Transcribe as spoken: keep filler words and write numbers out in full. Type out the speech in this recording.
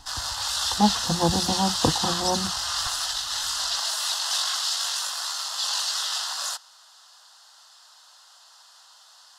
Просто мариновать баклажаны.